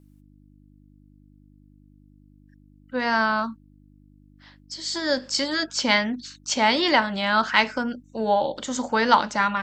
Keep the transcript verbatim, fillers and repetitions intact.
对啊，就是其实前前一两年还和我就是回老家嘛。